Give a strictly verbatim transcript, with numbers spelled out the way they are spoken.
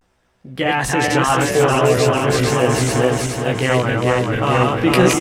Gas is not four dollars a gallon because